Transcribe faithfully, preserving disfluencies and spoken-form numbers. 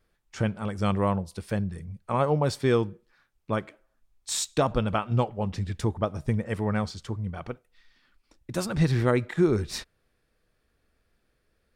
Trent Alexander-Arnold's defending. And I almost feel like stubborn about not wanting to talk about the thing that everyone else is talking about. But it doesn't appear to be very good.